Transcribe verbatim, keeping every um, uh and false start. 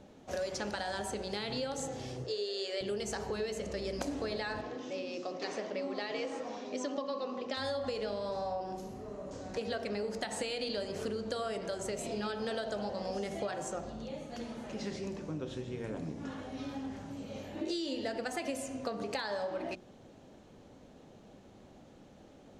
Aprovechan para dar seminarios y de lunes a jueves estoy en mi escuela de, con clases regulares. Es un poco complicado, pero es lo que me gusta hacer y lo disfruto, entonces no, no lo tomo como un esfuerzo. ¿Qué se siente cuando se llega a la meta? Y lo que pasa es que es complicado porque